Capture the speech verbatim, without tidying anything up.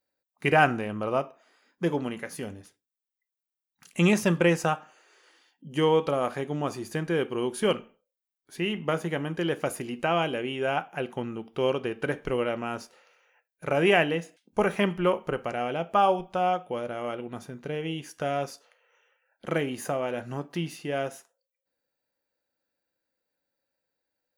grande, en verdad, de comunicaciones. En esa empresa yo trabajé como asistente de producción. ¿Sí? Básicamente le facilitaba la vida al conductor de tres programas radiales. Por ejemplo, preparaba la pauta, cuadraba algunas entrevistas, revisaba las noticias.